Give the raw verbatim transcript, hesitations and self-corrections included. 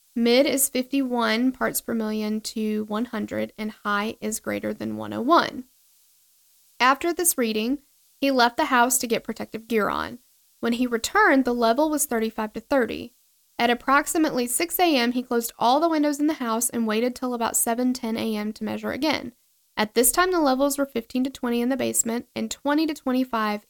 Mid is fifty-one parts per million to one hundred, and high is greater than one oh one. After this reading, he left the house to get protective gear on. When he returned, the level was thirty-five to thirty. At approximately six a.m., he closed all the windows in the house and waited till about seven ten a.m. to measure again. At this time, the levels were fifteen to twenty in the basement and twenty to twenty-five